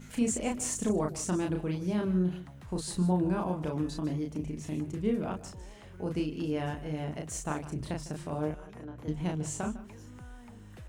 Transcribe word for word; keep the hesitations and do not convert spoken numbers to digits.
Det finns ett stråk som ändå går igen hos många av dem som jag hittills har intervjuat. Och det är ett starkt intresse för alternativ hälsa.